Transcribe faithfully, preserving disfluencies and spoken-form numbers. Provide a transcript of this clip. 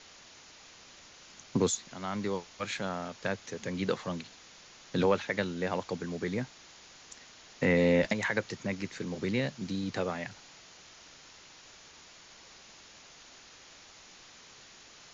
بصي، انا عندي ورشه بتاعت تنجيد افرنجي، اللي هو الحاجه اللي ليها علاقه بالموبيليا. آه، اي حاجه بتتنجد في الموبيليا دي تبعي يعني.